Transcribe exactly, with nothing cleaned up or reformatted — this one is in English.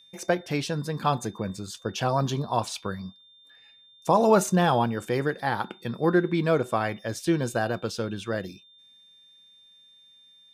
expectations and consequences for challenging offspring. Follow us now on your favorite app in order to be notified as soon as that episode is ready.